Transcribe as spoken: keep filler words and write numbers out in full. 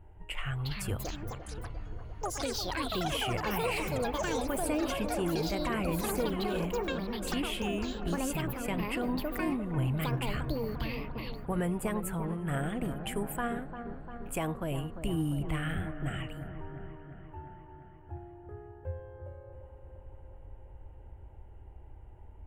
长久，历史二十或三十几年的大人岁月，其实比想象中更为漫长。我们将从哪里出发，将会抵达哪里。